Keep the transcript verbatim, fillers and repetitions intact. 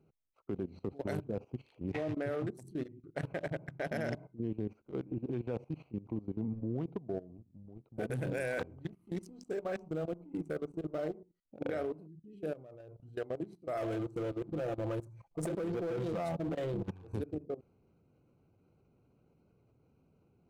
escolha de Sofia, eu já assisti. Com a Meryl Streep. Eu já assisti, inclusive, muito bom, muito bom. É difícil ser mais drama que isso, aí você vai o garoto de pijama, né? Pijama listrado, aí você vai ver drama, mas você pode pôr também. Você já tentou...